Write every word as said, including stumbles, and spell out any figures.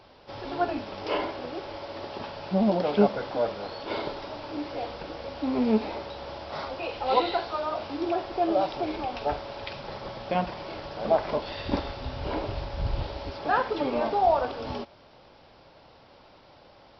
No, ora cap pe coadă. Ok, am ajuns acolo, nu mai putem să mai. Da. Lasă-mă, e două ore.